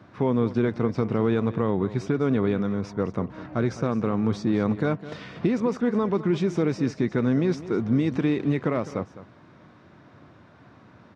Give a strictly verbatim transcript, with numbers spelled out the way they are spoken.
Фону с директором Центра военно-правовых исследований, военным экспертом Александром Мусиенко. И из Москвы к нам подключится российский экономист Дмитрий Некрасов.